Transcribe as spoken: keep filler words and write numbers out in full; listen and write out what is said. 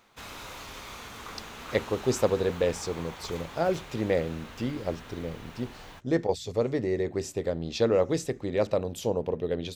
Ecco, questa potrebbe essere un'opzione. Altrimenti, altrimenti, le posso far vedere queste camicie. Allora, queste qui in realtà non sono proprio camicie,